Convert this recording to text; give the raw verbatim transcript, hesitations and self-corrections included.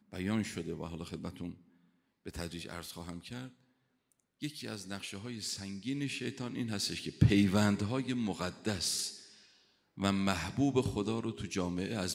بیان شده و حالا خدمتون به تدریج عرض خواهم کرد. یکی از نقشه های سنگین شیطان این هستش که پیوندهای مقدس و محبوب خدا رو تو جامعه از